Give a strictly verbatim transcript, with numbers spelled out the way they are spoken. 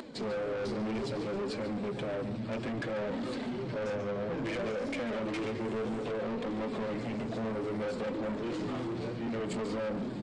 Uh, the media center with him, but um, I think uh, uh, we had a camera with a good open look in the corner, and that's that one. You know, it was. Um,